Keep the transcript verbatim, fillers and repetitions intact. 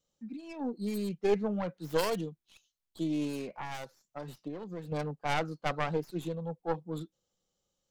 E teve um episódio que as, as deusas, né, no caso, estavam ressurgindo no corpo